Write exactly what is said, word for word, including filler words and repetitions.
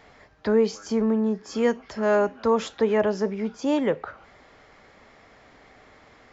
То есть иммунитет то, что я разобью телек?